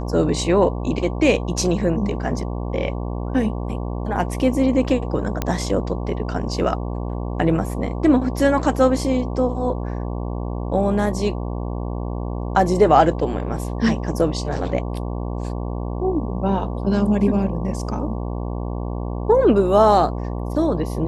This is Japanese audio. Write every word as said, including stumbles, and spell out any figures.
鰹節を入れて いち、にふんっていう感じで、はいはい、厚削りで結構なんか出汁を取ってる感じはありますね。でも普通の鰹節と同じ味ではあると思います。はい、鰹節なので。昆布はこだわりはあるんですか？昆布はそうですね。